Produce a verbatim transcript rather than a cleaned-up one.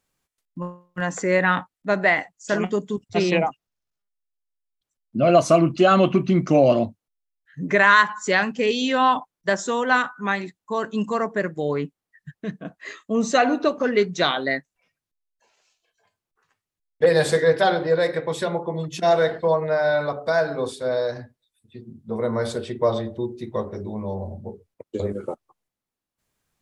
Buonasera. Vabbè, saluto tutti. Buonasera. Noi la salutiamo tutti in coro. Grazie, anche io da sola, ma il cor in coro per voi. Un saluto collegiale. Bene, segretario, direi che possiamo cominciare con eh, l'appello, se dovremmo esserci quasi tutti, qualcheduno.